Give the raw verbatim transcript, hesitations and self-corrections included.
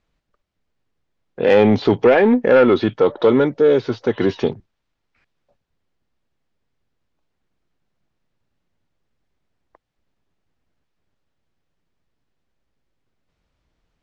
En su prime era Lucito, actualmente es este Christian.